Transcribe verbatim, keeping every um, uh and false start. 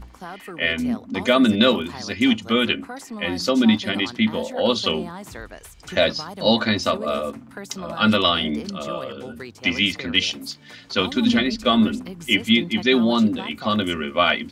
And the government knows it's a huge burden, and so many Chinese people also has all kinds of uh, uh, underlying uh, disease conditions. So to the Chinese government, if you, if they want the economy revived,